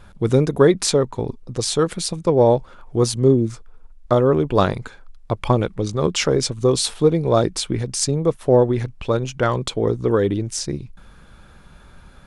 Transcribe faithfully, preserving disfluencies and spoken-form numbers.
Within the great circle, the surface of the wall was smooth, utterly blank. Upon it was no trace of those flitting lights we had seen before we had plunged down toward the radiant sea.